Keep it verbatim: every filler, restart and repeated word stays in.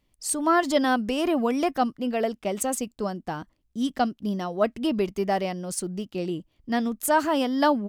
ಸುಮಾರ್ ಜನ ಬೇರೆ ಒಳ್ಳೆ ಕಂಪ್ನಿಗಳಲ್ ಕೆಲ್ಸ ಸಿಕ್ತು ಅಂತ ಈ ಕಂಪ್ನಿನ ಒಟ್ಗೆ ಬಿಡ್ತಿದಾರೆ ಅನ್ನೋ ಸುದ್ದಿ ಕೇಳಿ ನನ್ ಉತ್ಸಾಹ ಎಲ್ಲ